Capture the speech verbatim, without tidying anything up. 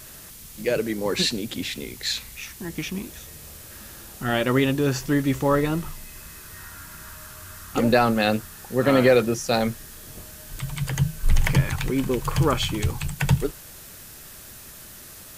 You gotta be more sneaky sneaks. Sneaky sneaks. Alright, are we gonna do this three v four again? I'm down, man. We're gonna right. get it this time. Okay, we will crush you.